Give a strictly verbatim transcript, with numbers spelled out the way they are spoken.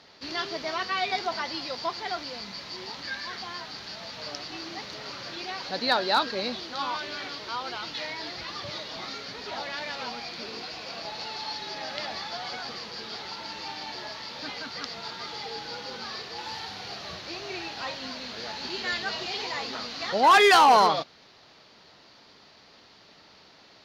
No, se te va a caer el bocadillo, cógelo bien. ¿Se ha tirado ya o qué? No, no, no, ahora. Ahora, ahora vamos. Ingrid, ay Ingrid. Irina, no quiere la Ingrid. ¡Hola!